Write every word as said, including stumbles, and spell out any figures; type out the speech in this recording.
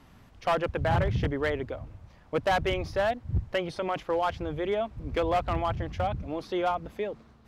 charge up the battery, should be ready to go. With that being said, thank you so much for watching the video. Good luck on watching your truck, and we'll see you out in the field.